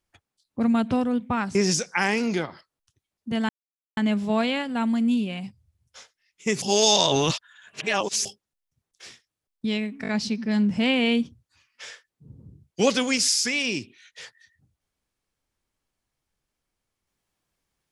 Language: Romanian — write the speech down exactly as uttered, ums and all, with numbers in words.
Următorul pas. Is anger. De la nevoie la mânie. It's all health. E ca și când, hey. What do we see?